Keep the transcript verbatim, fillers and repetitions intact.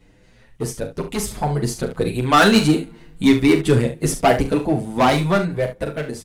Disturb, तो किस form में डिस्टर्ब करेगी? मान लीजिए ये वेव जो है इस पार्टिकल को वाई वन वेक्टर का